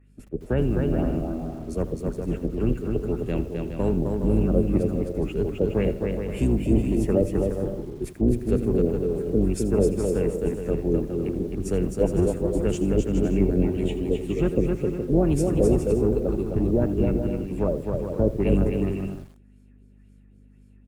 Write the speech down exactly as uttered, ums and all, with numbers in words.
Правильно? Запад, запад, рынка, рынка, прям, прям, полно, мы на российском используем. Это такая фил-фил литература. То есть книг, которые ужас представить перед тобой, потенциально запрос, скажем, на это намеренно личный сюжет, но они создают какой-то приятный вайб, хайперемоциональный.